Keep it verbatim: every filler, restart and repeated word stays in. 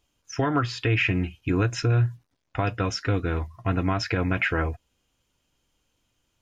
Former station Ulitsa Podbelskogo on the Moscow Metro.